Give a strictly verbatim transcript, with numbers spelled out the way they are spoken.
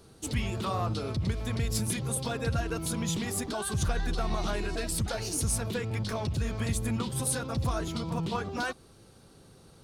Spirale. Mit dem Mädchen sieht es bei der leider ziemlich mäßig aus und schreib dir da mal eine. Denkst du gleich, es ist ein Fake-Account? Lebe ich den Luxus, ja dann fahr ich mit paar Leuten ein.